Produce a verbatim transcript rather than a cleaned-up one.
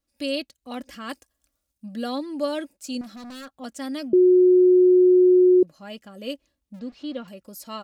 पेट अर्थात् ब्लमबर्ग चिह्नमा अचानक भएकाले दुखिरहेको छ।